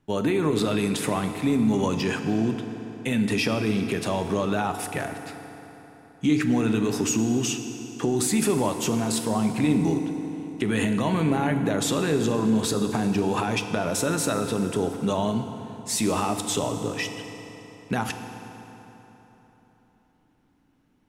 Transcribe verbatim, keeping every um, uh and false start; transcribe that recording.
واده روزالیند فرانکلین مواجه بود، انتشار این کتاب را لغو کرد. یک مورد به خصوص توصیف واتسون از فرانکلین بود که به هنگام مرگ در سال هزار و نهصد و پنجاه و هشت بر اثر سرطان تخمدان سی و هفت سال داشت. نقش